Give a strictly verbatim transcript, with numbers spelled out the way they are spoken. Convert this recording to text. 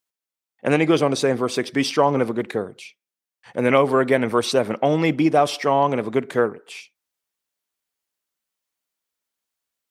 And then he goes on to say in verse six, be strong and of a good courage. And then over again in verse seven, only be thou strong and of a good courage.